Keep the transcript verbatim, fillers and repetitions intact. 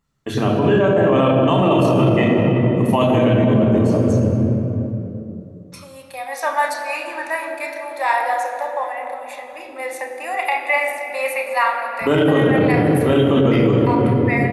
आपको मिल जाता है और आप नॉर्मल ऑफ समझ के फॉल पे करने को करते हो समझ। ठीक है, मैं समझ गई कि मतलब इनके थ्रू जाया जा सकता है, परमानेंट कमीशन भी मिल सकती है और एंट्रेंस बेस एग्जाम होते हैं बिल्कुल बिल्कुल बिल्कुल।